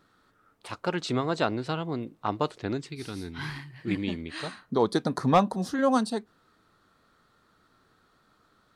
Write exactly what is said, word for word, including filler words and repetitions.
작가를 지망하지 않는 사람은 안 봐도 되는 책이라는 의미입니까? 근데 어쨌든 그만큼 훌륭한 책